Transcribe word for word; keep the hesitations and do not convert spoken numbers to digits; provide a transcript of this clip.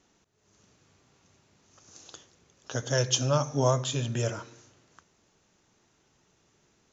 какая цена у акций сбера